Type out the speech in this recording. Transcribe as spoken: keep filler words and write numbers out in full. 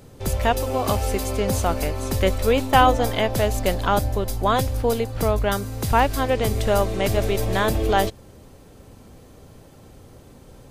It's capable of sixteen sockets. The three thousand F S can output one fully programmed five hundred twelve megabit NAND flash